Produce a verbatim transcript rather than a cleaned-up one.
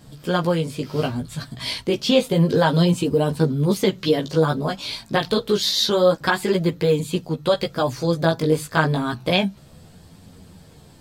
la voi în siguranță. Deci este la noi în siguranță, nu se pierd la noi, dar totuși casele de pensii, cu toate că au fost datele scanate,